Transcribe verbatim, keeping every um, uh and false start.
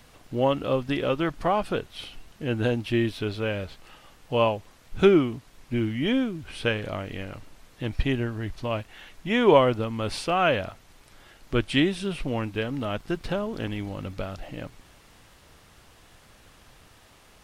one of the other prophets. And then Jesus asked, well, who do you say I am? And Peter replied, you are the Messiah. But Jesus warned them not to tell anyone about him.